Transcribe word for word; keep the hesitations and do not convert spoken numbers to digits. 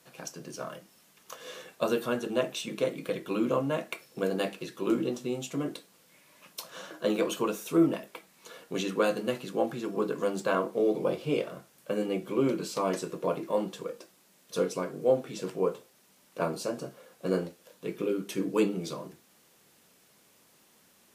a caster design. Other kinds of necks you get, you get a glued-on neck, where the neck is glued into the instrument, and you get what's called a through neck, which is where the neck is one piece of wood that runs down all the way here, and then they glue the sides of the body onto it. So it's like one piece of wood down the centre, and then they glue two wings on.